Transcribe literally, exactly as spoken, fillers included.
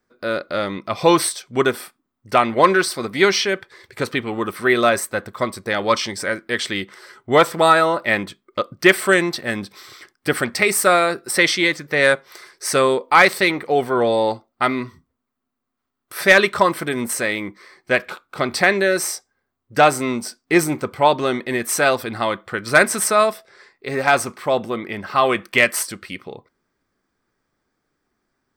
uh, um, a host would have done wonders for the viewership, because people would have realized that the content they are watching is actually worthwhile and uh, different, and different tastes are satiated there. So I think overall, I'm fairly confident in saying that Contenders doesn't isn't the problem in itself in how it presents itself. It has a problem in how it gets to people.